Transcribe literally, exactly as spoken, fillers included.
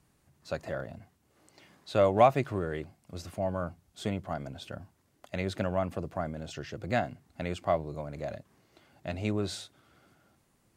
sectarian. So Rafi Hariri was the former Sunni prime minister, and he was going to run for the prime ministership again, and he was probably going to get it. And he was